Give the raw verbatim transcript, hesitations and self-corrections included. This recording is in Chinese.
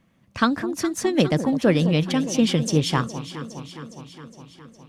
塘坑村村委的工作人员张先生介绍，